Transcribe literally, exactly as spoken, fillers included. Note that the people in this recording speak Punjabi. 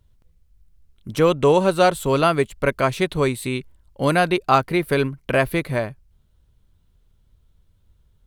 ਜੋ ਦੋ ਹਜ਼ਾਰ ਸੋਲਾਂ ਵਿੱਚ ਪ੍ਰਕਾਸ਼ਿਤ ਹੋਈ ਸੀ, ਉਨ੍ਹਾਂ ਦੀ ਆਖਰੀ ਫਿਲਮ 'ਟ੍ਰੈਫਿਕ' ਹੈ।